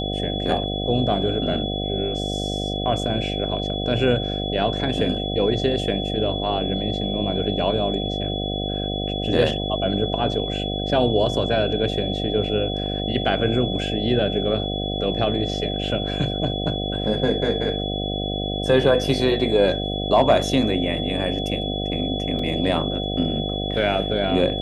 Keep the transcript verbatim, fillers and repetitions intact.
选票，工党就是百分之二三十好像，但是也要看选区，有一些选区的话，人民行动党就是遥遥领先，直接升到百分之八九十。像我所在的这个选区，就是以百分之五十一的这个得票率险胜。所以说，其实这个老百姓的眼睛还是挺挺挺明亮的，嗯，对啊，对啊。